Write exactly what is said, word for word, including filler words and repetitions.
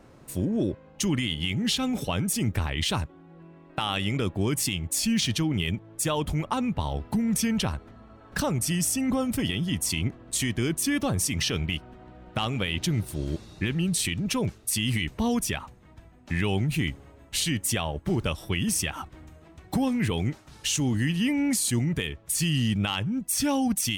服务助力营商环境改善，打赢了国庆七十周年交通安保攻坚战，抗击新冠肺炎疫情取得阶段性胜利，党委政府、人民群众给予褒奖。荣誉是脚步的回响，光荣属于英雄的济南交警。